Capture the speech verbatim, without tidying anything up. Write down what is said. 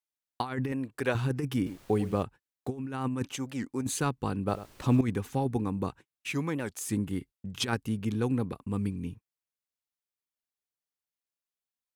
ꯑꯥꯔꯗꯦꯟ ꯒ꯭ꯔꯍꯗꯒꯤ ꯑꯣꯏꯕ ꯀꯣꯝꯂꯥ ꯃꯆꯨꯒꯤ ꯎꯟꯁꯥ ꯄꯥꯟꯕ ꯊꯃꯣꯏꯗ ꯐꯥꯎꯕ ꯉꯝꯕ ꯍ꯭ꯌꯨꯃꯦꯅꯣꯏꯗꯁꯤꯡꯒꯤ ꯖꯥꯇꯤꯒꯤ ꯂꯧꯅꯕ ꯃꯃꯤꯡꯅꯤ꯫